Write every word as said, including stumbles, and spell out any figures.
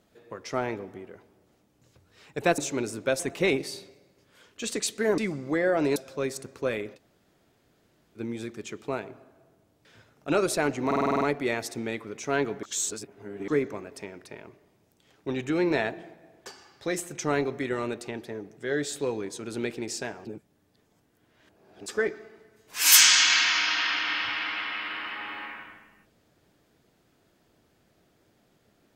or triangle beater. If that instrument is the best the case, just experiment. See where on the place to play the music that you're playing. Another sound you might be asked to make with a triangle beater is a scrape on the tam-tam. When you're doing that, place the triangle beater on the tam-tam very slowly so it doesn't make any sound. And scrape.